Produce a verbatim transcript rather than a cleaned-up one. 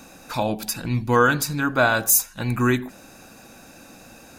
coped and burnt in their beds, and Greek